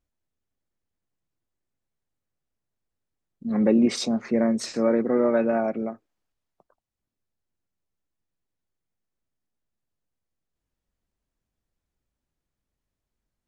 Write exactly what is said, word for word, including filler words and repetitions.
Una bellissima Firenze, vorrei proprio vederla.